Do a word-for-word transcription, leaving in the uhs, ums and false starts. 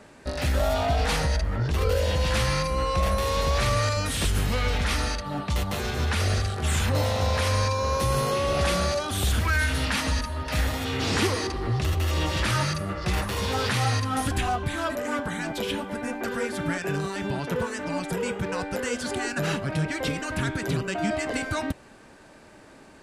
Or do your genotype and tell that you didn't think